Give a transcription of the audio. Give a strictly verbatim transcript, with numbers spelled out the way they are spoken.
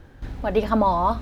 สวัสดีค่ะหมอ